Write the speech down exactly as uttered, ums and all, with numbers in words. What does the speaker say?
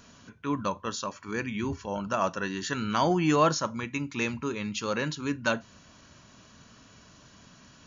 doctor software, you found the authorization. Now you are submitting claim to insurance with that